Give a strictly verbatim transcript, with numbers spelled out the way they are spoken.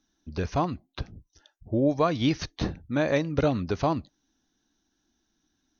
Defant. Hun var gift med en brandefant.